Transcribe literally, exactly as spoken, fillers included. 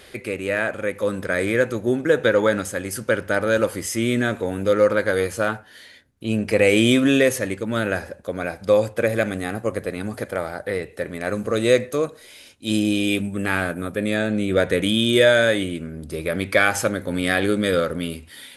Quería recontrair a tu cumple, pero bueno, salí súper tarde de la oficina con un dolor de cabeza increíble. Salí como a las, como a las dos tres de la mañana porque teníamos que trabajar, eh, terminar un proyecto y nada, no tenía ni batería y llegué a mi casa, me comí algo y me dormí.